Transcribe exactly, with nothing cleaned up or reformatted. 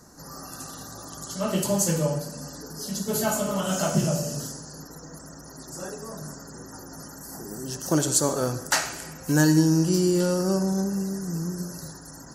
Je demande de trente secondes. Si tu peux faire ça même en acapé la fête. Je prends la chanson euh, Nalingi.